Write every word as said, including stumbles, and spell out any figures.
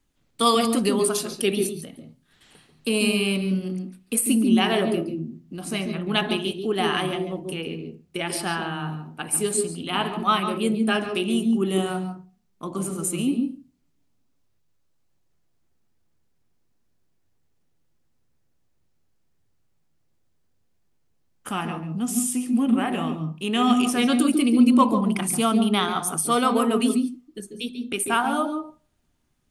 todo esto que vos hayas, que viste. Eh, ¿es similar a lo que, no sé, en alguna película hay algo que te haya parecido similar, como, ay, lo vi en tal película, o cosas así? Claro, no sé, es muy raro. Y no, y, o sea, y no tuviste ningún tipo de comunicación ni nada, o sea, solo vos lo viste, te sentís pesado.